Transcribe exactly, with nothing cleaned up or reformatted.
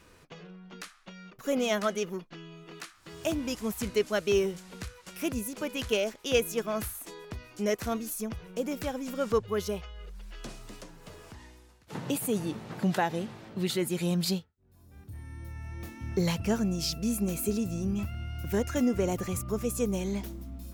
Prenez un rendez-vous. N B consulte point B E. Crédits hypothécaires et assurances. Notre ambition est de faire vivre vos projets. Essayez, comparez, vous choisirez M G. La Corniche Business et Living, votre nouvelle adresse professionnelle